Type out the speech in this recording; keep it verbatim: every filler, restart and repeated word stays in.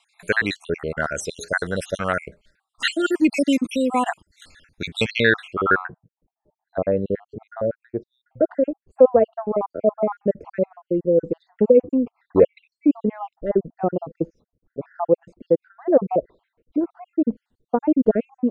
thirty-six guys, so it's kind of been a fun ride. Who have we been in Colorado? We've been here for nine years. Okay, so like around, around the time of legalization, because I think, yeah. you know, like, I don't know if this, how it is the Colorado, but you're finding fine dining